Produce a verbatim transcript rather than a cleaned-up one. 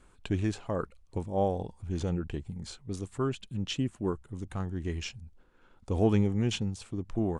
to his heart of all of his undertakings was the first and chief work of the congregation, the holding of missions for the poor